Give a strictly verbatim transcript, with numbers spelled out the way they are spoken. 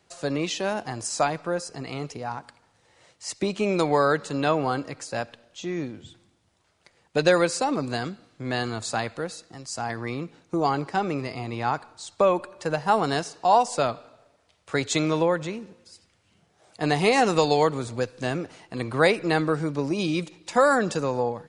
Phoenicia and Cyprus and Antioch, speaking the word to no one except Jews. But there were some of them, men of Cyprus and Cyrene, who on coming to Antioch spoke to the Hellenists also, preaching the Lord Jesus. And the hand of the Lord was with them, and a great number who believed turned to the Lord.